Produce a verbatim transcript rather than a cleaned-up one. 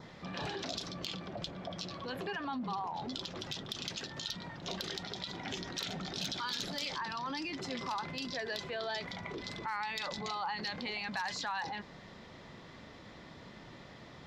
Let's go to my ball. Honestly, I don't want to get too cocky because I feel like I will end up hitting a bad shot and